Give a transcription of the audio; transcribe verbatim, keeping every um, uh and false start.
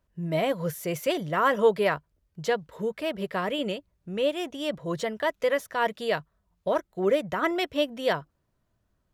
मैं गुस्से से लाल हो गया जब भूखे भिखारी ने मेरे दिए भोजन का तिरस्कार किया और कूड़ेदान में फेंक दिया।